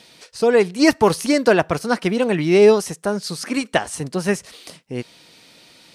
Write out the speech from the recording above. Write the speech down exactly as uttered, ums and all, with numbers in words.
Solo el diez por ciento de las personas que vieron el video se están suscritas. Entonces, eh,